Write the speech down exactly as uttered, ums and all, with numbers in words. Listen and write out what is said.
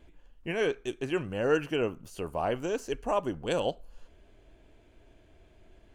You know, is your marriage going to survive this? It probably will.